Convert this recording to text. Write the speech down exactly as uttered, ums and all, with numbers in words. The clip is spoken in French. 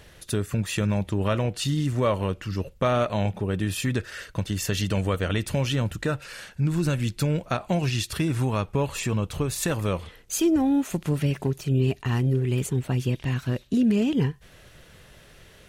Fonctionnant au ralenti, voire toujours pas en Corée du Sud, quand il s'agit d'envoi vers l'étranger en tout cas, nous vous invitons à enregistrer vos rapports sur notre serveur. Sinon, vous pouvez continuer à nous les envoyer par email.